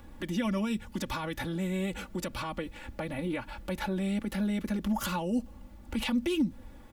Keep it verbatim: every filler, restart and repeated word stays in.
ไปเที่ยวนะเว้ยกูจะพาไปทะเลกูจะพาไปไปไหนอีกอะไปทะเลไปทะเลไปทะเลภูเขาไปแคมปิ้ง